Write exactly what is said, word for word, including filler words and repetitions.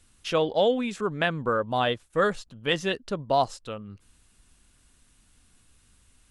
shall always remember my first visit to Boston.